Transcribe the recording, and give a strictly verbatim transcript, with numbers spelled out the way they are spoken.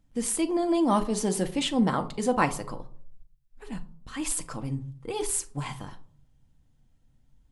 The signalling officer's official mount is a bicycle. But a bicycle in this weather?